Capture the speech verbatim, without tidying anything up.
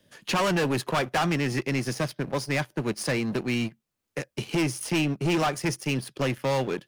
Challoner was quite damning in his, in his assessment, wasn't he, afterwards, saying that we his team he likes his teams to play forward